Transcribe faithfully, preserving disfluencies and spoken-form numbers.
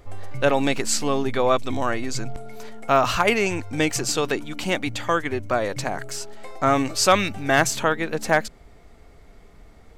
That'll make it slowly go up the more I use it. Uh, hiding makes it so that you can't be targeted by attacks. Um, some mass target attacks